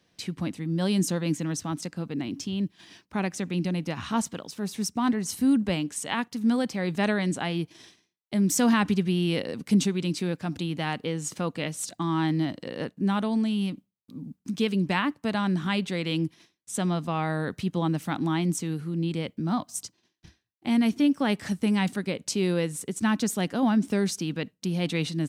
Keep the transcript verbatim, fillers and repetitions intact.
two point three million servings in response to COVID nineteen. Products are being donated to hospitals, first responders, food banks, active military, veterans. I am so happy to be contributing to a company that is focused on uh, not only giving back, but on hydrating some of our people on the front lines who who need it most. And I think like a thing I forget too is it's not just like, oh, I'm thirsty, but dehydration is